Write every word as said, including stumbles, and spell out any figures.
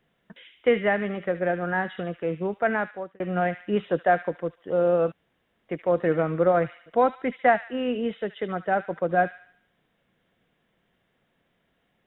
te zamjenika gradonačelnika i župana potrebno je isto tako pod, uh, potreban broj potpisa i isto ćemo tako podatke